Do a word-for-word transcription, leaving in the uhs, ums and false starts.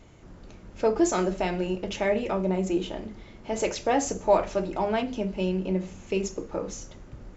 Focus on the Family, a charity organisation, has expressed support for the online campaign in a Facebook post.